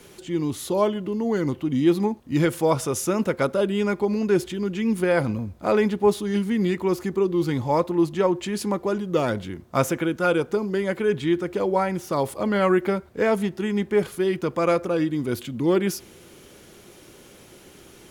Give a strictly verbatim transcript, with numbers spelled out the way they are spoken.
destino sólido no enoturismo e reforça Santa Catarina como um destino de inverno, além de possuir vinícolas que produzem rótulos de altíssima qualidade. A secretária também acredita que a Wine South America é a vitrine perfeita para atrair investidores